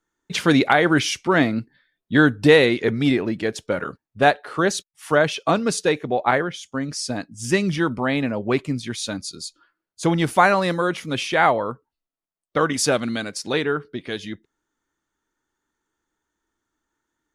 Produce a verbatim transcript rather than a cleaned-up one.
For the Irish Spring, your day immediately gets better. That crisp, fresh, unmistakable Irish Spring scent zings your brain and awakens your senses. So when you finally emerge from the shower, thirty-seven minutes later, because you